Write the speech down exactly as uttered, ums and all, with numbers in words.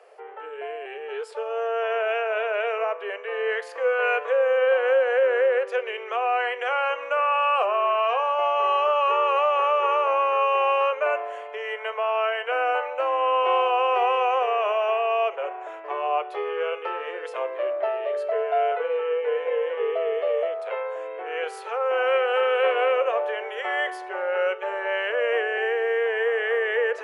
Habt ihr nichts gebeten in meinem Namen, in meinem Namen, habt ihr nichts, habt ihr nichts gebeten, bisher habt ihr nichts gebeten.